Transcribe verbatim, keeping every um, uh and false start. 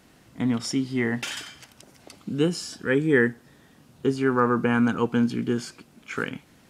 and you'll see here, this right here is your rubber band that opens your disc tray.